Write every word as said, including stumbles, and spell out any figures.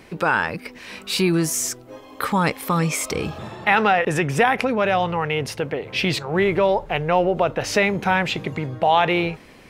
Bag. She was quite feisty. Emma is exactly what Eleanor needs to be. She's regal and noble, but at the same time, she could be bawdy.